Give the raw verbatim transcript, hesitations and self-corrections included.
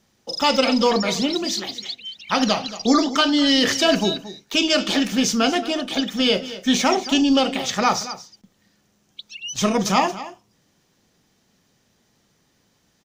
وقادر عنده ربع سنين وما يصلحش هكذا. والمقام يختلفوا، كاين اللي يركح لك في سمانه، كاين اللي يركح لك في في شهر، كاين اللي ما يركحش خلاص. جربتها